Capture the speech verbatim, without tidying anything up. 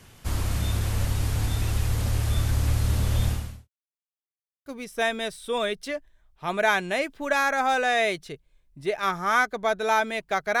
विषयमे सोचि हमरा नहि फुरा रहल अछि जे अहाँक बदलामे ककरा चुनब।